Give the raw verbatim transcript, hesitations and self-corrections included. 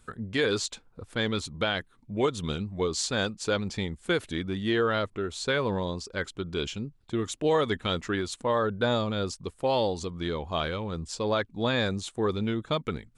Gist, a famous backwoodsman, was sent seventeen fifty, the year after Céloron's expedition, to explore the country as far down as the falls of the Ohio and select lands for the new company.